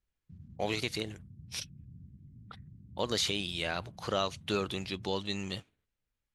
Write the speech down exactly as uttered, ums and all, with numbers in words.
Objektif değilim. O da şey ya, bu Kral dördüncü Baldwin mi?